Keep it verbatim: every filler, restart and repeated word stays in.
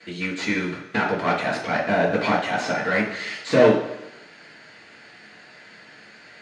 the YouTube, Apple Podcast, uh, the podcast side, right? So